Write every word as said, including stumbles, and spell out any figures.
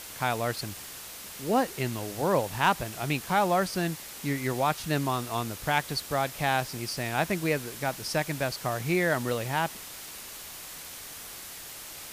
Kyle Larson. What in the world happened? I mean, Kyle Larson, you're, you're watching him on, on the practice broadcast, and he's saying, I think we have got the second best car here. I'm really happy.